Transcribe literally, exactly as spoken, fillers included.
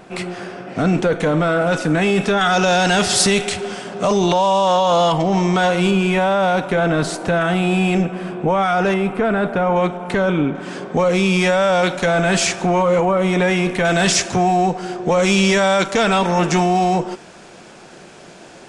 أنت كما أثنيت على نفسك. اللهم إياك نستعين وعليك نتوكل وإياك نشكو وإليك نشكو وإياك نرجو.